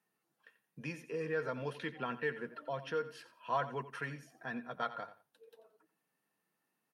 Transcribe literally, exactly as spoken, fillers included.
These areas are mostly planted with orchards, hardwood trees and abaca.